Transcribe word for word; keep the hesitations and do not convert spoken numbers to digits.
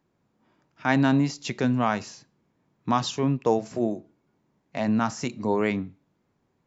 Hainanese Chicken Rice Mushroom Tofu and Nasi Goreng